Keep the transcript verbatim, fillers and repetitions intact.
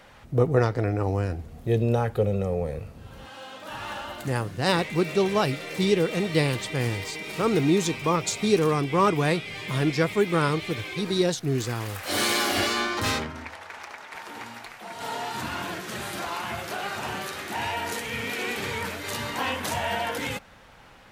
But we're not going to know when. You're not going to know when. Now that would delight theater and dance fans. From the Music Box Theater on Broadway, I'm Jeffrey Brown for the P B S NewsHour.